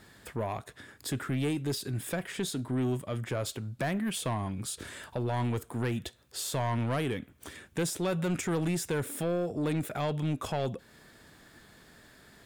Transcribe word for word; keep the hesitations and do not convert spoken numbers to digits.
rock to create this infectious groove of just banger songs along with great songwriting. This led them to release their full-length album called